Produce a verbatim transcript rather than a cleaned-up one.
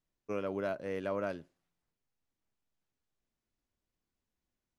labura- eh, laboral.